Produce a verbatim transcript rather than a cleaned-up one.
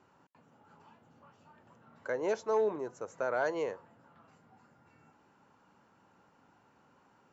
конечно умница старание